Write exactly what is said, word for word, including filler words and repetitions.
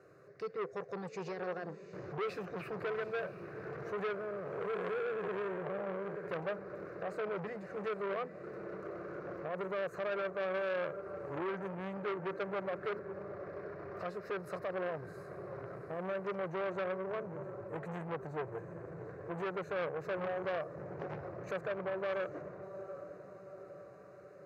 кетүү коркунучу жаралган. беш жүз суу келгенде ушул жердин основной биринчи ушул жерде болгон. Азыр дагы сарайлардагы элдин үйүндөгү бетондорун алып келип качып ушул жерди сактап алганбыз. Андан кийин жогору жагы болгон эки жүз метр жерде. Бул жерде ошо ошол маалда участканын балдары